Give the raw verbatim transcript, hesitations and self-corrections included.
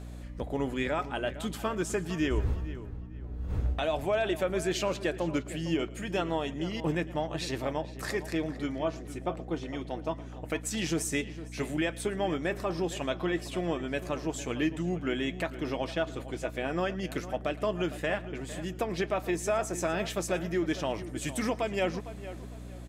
Donc on l'ouvrira à la toute fin de cette vidéo. Alors voilà les fameux échanges qui attendent depuis plus d'un an et demi. Honnêtement, j'ai vraiment très très honte de moi. Je ne sais pas pourquoi j'ai mis autant de temps. En fait, si, je sais. Je voulais absolument me mettre à jour sur ma collection, me mettre à jour sur les doubles, les cartes que je recherche, sauf que ça fait un an et demi que je prends pas le temps de le faire. Je me suis dit, tant que j'ai pas fait ça, ça sert à rien que je fasse la vidéo d'échange. Je me suis toujours pas mis à jour.